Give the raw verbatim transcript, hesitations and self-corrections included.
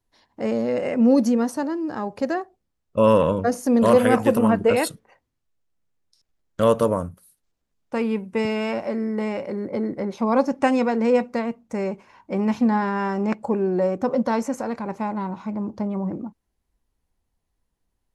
آه، مودي مثلا او كده، اه اه بس من اه غير ما الحاجات دي اخد طبعا بتحصل. مهدئات. اه طبعا. طيب آه، ال- ال- ال- الحوارات التانية بقى اللي هي بتاعت آه، ان احنا ناكل. طب انت عايز اسألك على فعلا على حاجة تانية مهمة.